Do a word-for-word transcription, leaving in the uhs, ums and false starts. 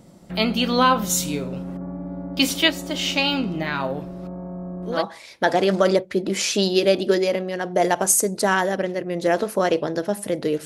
And he loves you. He's just ashamed now. No? Magari ho voglia più di uscire, di godermi una bella passeggiata, prendermi un gelato fuori, quando fa freddo io